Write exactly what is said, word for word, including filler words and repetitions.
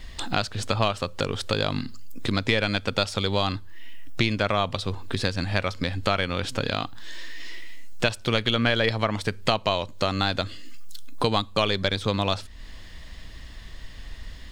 äskeisestä haastattelusta ja kyllä mä tiedän, että tässä oli vaan pintaraapasu kyseisen herrasmiehen tarinoista ja tästä tulee kyllä meille ihan varmasti tapa ottaa näitä kovan kaliberin suomalais